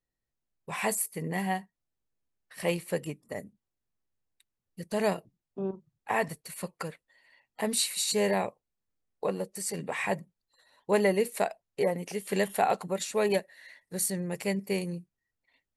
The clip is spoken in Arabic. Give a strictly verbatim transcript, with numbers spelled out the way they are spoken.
وحست إنها خايفة جدًا. يا ترى إمم. قعدت تفكّر أمشي في الشارع والّا أتصل بحد والّا ألِف يعني تلِف لَفّة أكبر شوية بس من مكان تاني.